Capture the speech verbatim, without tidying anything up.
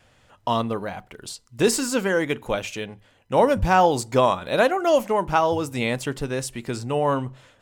on the Raptors? This is a very good question. Norman Powell's gone, and I don't know if Norm Powell was the answer to this because Norm